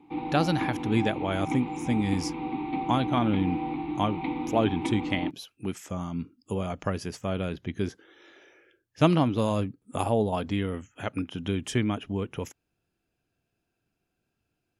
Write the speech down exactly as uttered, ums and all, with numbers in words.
doesn't have to be that way. I think the thing is, I kind of I float in two camps with um, the way I process photos, because sometimes I the whole idea of having to do too much work to a